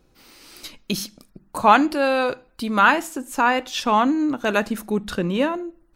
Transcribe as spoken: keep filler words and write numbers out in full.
Ich konnte die meiste Zeit schon relativ gut trainieren.